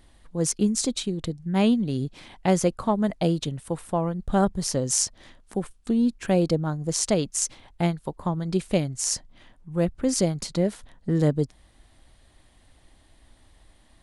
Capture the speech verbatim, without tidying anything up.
was instituted mainly as a common agent for foreign purposes, for free trade among the states, and for common defense. Representative Liberty.